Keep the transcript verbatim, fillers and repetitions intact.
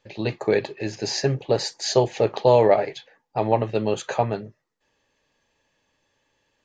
Liquid is the simplest sulfur chloride and one of the most common.